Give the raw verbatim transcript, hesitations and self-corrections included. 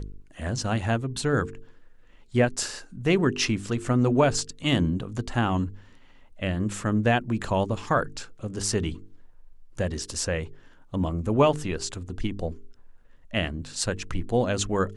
as I have observed. Yet they were chiefly from the west end of the town, and from that we call the heart of the city, that is to say, among the wealthiest of the people, and such people as were